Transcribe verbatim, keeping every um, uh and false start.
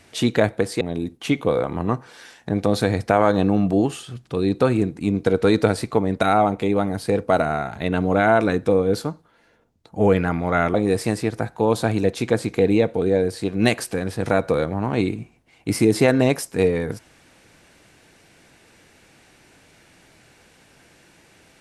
chica especial, el chico, digamos, ¿no? Entonces estaban en un bus toditos y, en- y entre toditos así comentaban qué iban a hacer para enamorarla y todo eso. O enamorarla y decían ciertas cosas y la chica si quería podía decir next en ese rato, digamos, ¿no? Y, y si decía next, eh,